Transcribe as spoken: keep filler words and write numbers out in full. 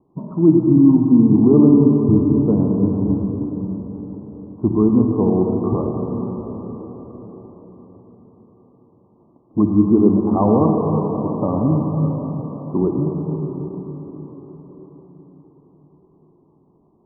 What would you be willing to spend to bring a soul to Christ? Would you give an hour of time to witness?